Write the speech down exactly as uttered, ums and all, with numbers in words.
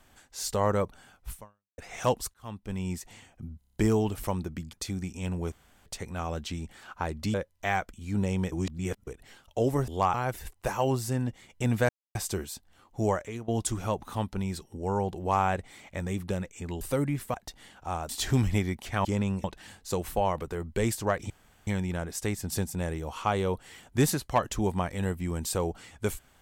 startup firm that helps companies build from the beginning to the end with technology, idea, app, you name it. We be it. Over five thousand investors who are able to help companies worldwide, and they've done a thirty-five. Uh, too many to count getting so far, but they're based right here in the United States in Cincinnati, Ohio. This is part two of my interview, and so the